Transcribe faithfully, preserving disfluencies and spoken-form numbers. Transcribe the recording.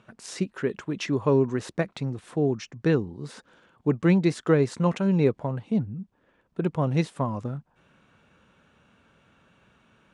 that secret which you hold respecting the forged bills would bring disgrace not only upon him, but upon his father,